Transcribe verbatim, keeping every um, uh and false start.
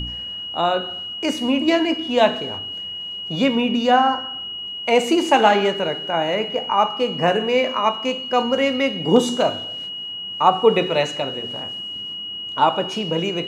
आ, इस मीडिया ने किया क्या? ये मीडिया ऐसी सलाहियत रखता है कि आपके घर में, आपके कमरे में घुसकर आपको डिप्रेस कर देता है। आप अच्छी भली